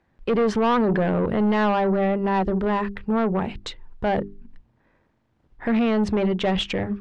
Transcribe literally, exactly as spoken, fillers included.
It is long ago, and now I wear neither black nor white, but—" Her hands made a gesture.